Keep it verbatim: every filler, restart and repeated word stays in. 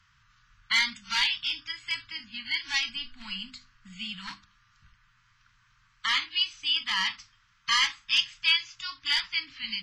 and y-intercept is given by the point zero, and we see that as x tends to plus infinity,